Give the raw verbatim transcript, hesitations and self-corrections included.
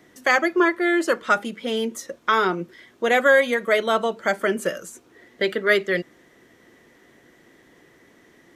Fabric markers or puffy paint, um, whatever your grade level preference is. They could write their